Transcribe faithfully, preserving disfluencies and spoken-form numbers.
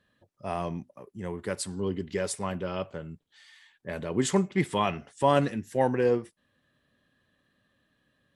Um, you know, we've got some really good guests lined up, and and uh, we just want it to be fun, fun, informative.